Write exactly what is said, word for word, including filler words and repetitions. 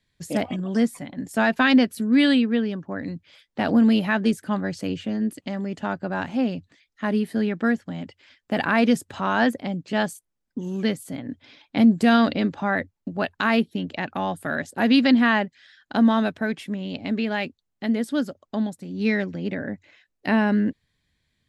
sit yeah. and listen. So I find it's really, really important that when we have these conversations and we talk about, hey, how do you feel your birth went? That I just pause and just listen and don't impart what I think at all first. I've even had a mom approach me and be like, and this was almost a year later, um,